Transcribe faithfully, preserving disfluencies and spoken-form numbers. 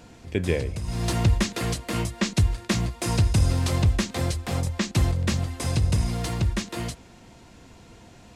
the day.